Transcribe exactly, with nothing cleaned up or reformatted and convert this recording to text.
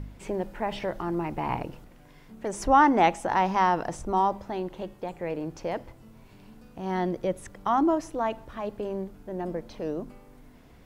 Seeing the pressure on my bag. For the swan necks, I have a small plain cake decorating tip, and it's almost like piping the number two.